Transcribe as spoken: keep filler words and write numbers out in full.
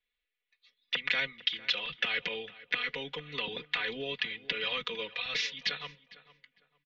點解唔見咗大埔大埔公路大窩段對開嗰個巴士站